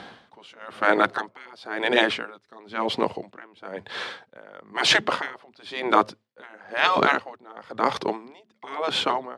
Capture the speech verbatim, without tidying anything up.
server en dat kan PaaS zijn in Azure, dat kan zelfs nog on-prem zijn. Uh, maar super gaaf om te zien dat er heel erg wordt nagedacht om niet alles zomaar